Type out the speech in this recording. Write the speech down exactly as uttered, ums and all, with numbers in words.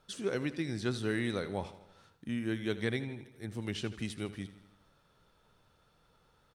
I feel everything is just very like, wow, you, you're getting information piecemeal, piece.